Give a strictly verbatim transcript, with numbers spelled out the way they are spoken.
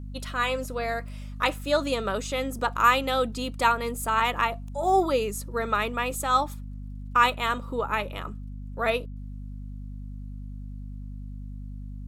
times where I feel the emotions, but I know deep down inside, I always remind myself, I am who I am, right?